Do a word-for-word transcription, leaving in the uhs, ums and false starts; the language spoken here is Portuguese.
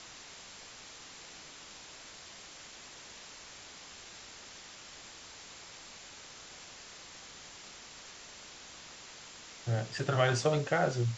É, você trabalha só em casa?